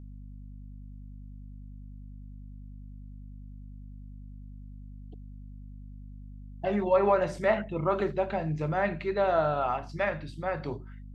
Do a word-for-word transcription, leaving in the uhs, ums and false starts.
ايوه ايوه، انا سمعت الراجل ده كان زمان كده، سمعته سمعته.